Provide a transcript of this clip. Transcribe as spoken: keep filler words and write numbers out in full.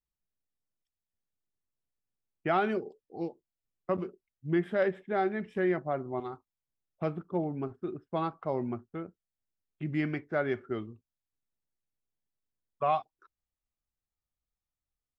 Yani o tabii, mesela eskiden annem şey yapardı bana. Kazık kavurması, ıspanak kavurması gibi yemekler yapıyordu. Daha